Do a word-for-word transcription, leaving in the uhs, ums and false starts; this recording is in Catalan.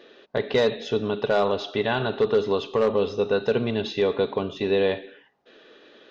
Aquest sotmetrà l'aspirant a totes les proves de determinació que considere.